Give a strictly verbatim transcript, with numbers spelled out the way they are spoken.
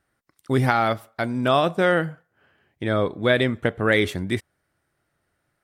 we have another, you know, wedding preparation. This